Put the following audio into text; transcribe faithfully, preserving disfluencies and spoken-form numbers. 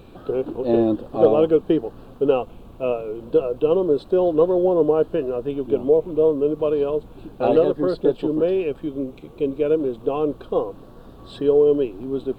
Okay, okay. And uh, a lot of good people. But now, uh, D Dunham is still number one in my opinion. I think you'll get yeah. more from Dunham than anybody else. Another person that you may, if you can can get him, is Don Combe, C O M E. He was the